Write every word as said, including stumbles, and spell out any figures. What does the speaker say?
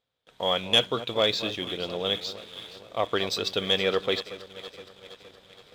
On network devices, you'll get it on the Linux operating system, many other places.